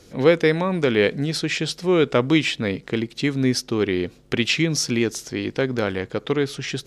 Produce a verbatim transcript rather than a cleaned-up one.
В этой мандале не существует обычной коллективной истории, причин, следствий и так далее, которые существуют